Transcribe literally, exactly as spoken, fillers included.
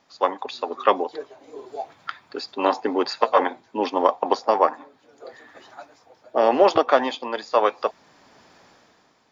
с вами курсовых работ. То есть у нас не будет с вами нужного обоснования. Можно, конечно, нарисовать